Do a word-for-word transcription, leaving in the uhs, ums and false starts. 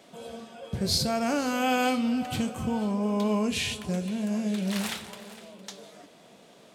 پسرم که کشتنه